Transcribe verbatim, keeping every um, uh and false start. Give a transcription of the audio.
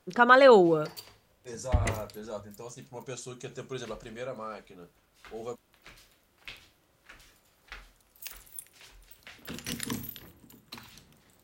camaleoa. Exato, exato. Então, assim, pra uma pessoa que quer ter, por exemplo, a primeira máquina, ou vai...